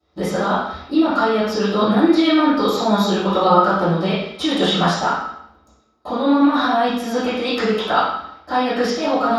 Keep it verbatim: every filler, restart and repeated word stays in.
ですが、今解約すると何十万と損をすることが分かったので躊躇しました。このまま払い続けていくべきか、解約して他の